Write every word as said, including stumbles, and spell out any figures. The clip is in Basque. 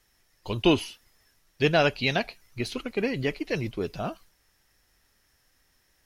Kontuz, dena dakienak gezurrak ere jakiten ditu eta!